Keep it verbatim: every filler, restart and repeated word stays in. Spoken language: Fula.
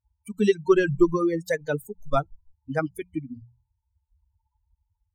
cukalel gorel dogowel caggal fukkubal ngam fettude ɗum